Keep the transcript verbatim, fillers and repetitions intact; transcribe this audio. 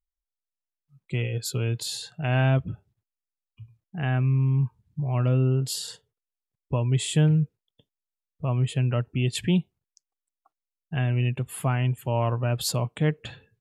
Okay, so it's app m models permission permission.php, and we need to find for WebSocket